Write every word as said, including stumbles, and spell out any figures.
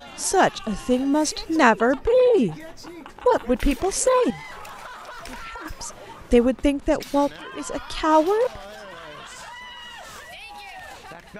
Such a thing must never be. What would people say? Perhaps they would think that Walter is a coward?